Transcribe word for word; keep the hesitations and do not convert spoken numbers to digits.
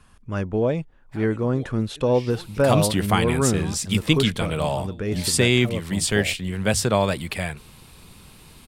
My boy, we are going to install this bell. When it comes to your finances, you think you've done it all. You've saved, you've researched, and you've invested all that you can.